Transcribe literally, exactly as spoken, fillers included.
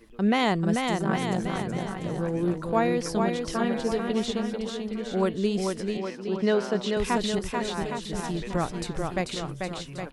A man must design that will require so much time to the finishing, or at least with no such passion as he brought to perfection.